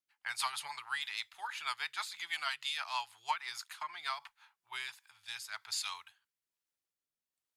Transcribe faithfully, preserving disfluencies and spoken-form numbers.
And so I just wanted to read a portion of it just to give you an idea of what is coming up with this episode.